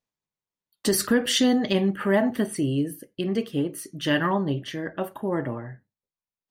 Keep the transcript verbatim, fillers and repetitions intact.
Description in parentheses indicates general nature of corridor.